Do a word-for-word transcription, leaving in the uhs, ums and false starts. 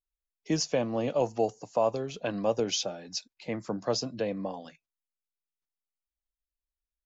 His family of both the father's and mother's sides came from present-day Mali.